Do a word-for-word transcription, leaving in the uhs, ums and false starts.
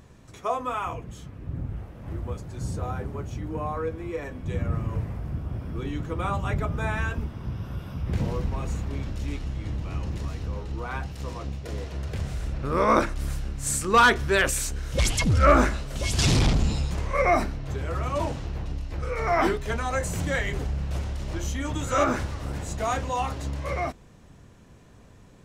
Come out! You must decide what you are in the end, Darrow. Will you come out like a man? Or must we dig you out like a rat from a cage? Ugh! It's like this! Ugh. Darrow? Ugh. You cannot escape! The shield is up! Sky blocked!